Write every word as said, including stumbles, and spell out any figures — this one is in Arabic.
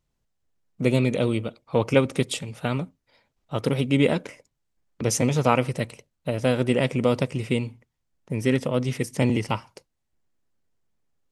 ده جامد قوي بقى، هو كلاود كيتشن فاهمة. هتروحي تجيبي اكل، بس مش هتعرفي تاكلي، هتاخدي الاكل بقى وتاكلي فين؟ تنزلي تقعدي في ستانلي تحت.